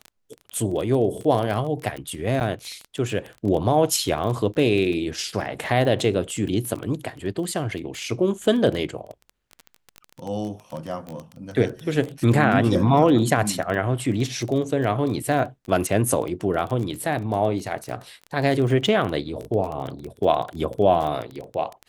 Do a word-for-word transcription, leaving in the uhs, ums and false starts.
左右晃，然后感觉呀、就是我猫墙和被甩开的这个距离，怎么你感觉都像是有十公分的那种。哦，好家伙，那还对，就是你看啊，挺明你猫显的呀。嗯，一下墙，然后距离十公分，然后你再往前走一步，然后你再猫一下墙，大概就是这样的一晃一晃一晃一晃。